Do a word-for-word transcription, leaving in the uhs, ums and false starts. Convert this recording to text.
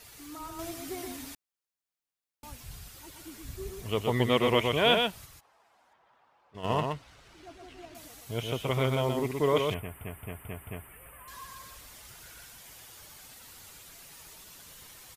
Że pomidor rośnie? No. Jeszcze trochę na ogródku rośnie. Nie, nie, nie, nie.